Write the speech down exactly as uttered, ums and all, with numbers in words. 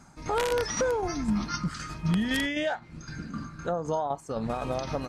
Awesome! Yeah! That was awesome. I don't know,